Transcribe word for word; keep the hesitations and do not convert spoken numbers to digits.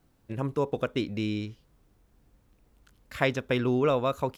ทำตัวปกติดีใครจะไปรู้เราว่าเขา